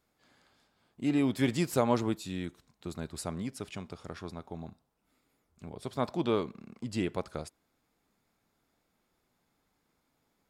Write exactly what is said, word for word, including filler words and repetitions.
Или утвердиться, а может быть и, кто знает, усомниться в чем-то хорошо знакомом. Вот. Собственно, откуда идея подкаста?